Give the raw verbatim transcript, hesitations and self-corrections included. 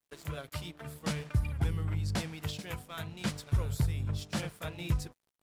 That's where I keep you, friend. Memories give me the strength I need to proceed. Strength I need to